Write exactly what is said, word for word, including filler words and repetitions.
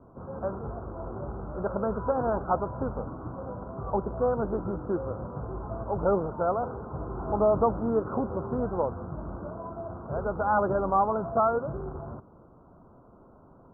En in de gemeente Veenendaal gaat dat super. Ook de kermis is hier super. Ook heel gezellig, omdat het ook hier goed gevierd wordt. He, dat is eigenlijk helemaal wel in het zuiden.